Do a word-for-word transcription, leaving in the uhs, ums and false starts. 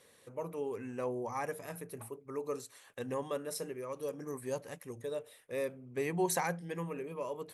برضو لو عارف آفة الفود بلوجرز، ان هم الناس اللي بيقعدوا يعملوا ريفيوهات اكل وكده، آه، بيبقوا ساعات منهم اللي بيبقى قابض